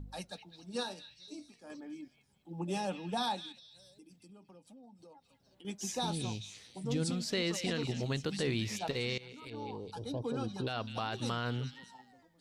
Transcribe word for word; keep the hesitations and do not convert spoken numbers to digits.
a estas comunidades típicas de Melville, comunidades rurales, del interior profundo. En este sí, caso, yo no sé si en algún momento te viste eh, la Batman